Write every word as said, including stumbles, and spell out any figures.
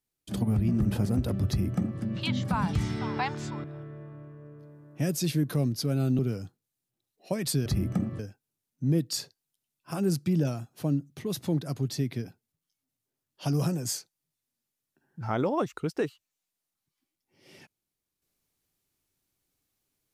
Drogerien und Versandapotheken. Viel Spaß beim Zuhören. Herzlich willkommen zu einer Nudde. Heute mit Hannes Bieler von Pluspunkt Apotheke. Hallo Hannes. Hallo, ich grüße dich.